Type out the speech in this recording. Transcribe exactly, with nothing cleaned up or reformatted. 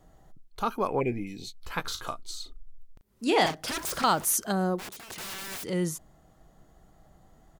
Talk about one of these tax cuts. Yeah, tax cuts uh, is